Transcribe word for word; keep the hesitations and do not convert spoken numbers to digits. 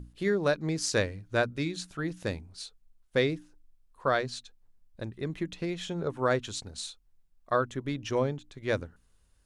Here let me say that these three things, faith, Christ, and imputation of righteousness, are to be joined together.